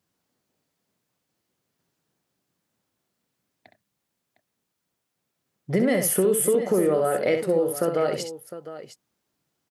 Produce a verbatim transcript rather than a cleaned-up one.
Değil mi? Su su koyuyorlar et olsa da işte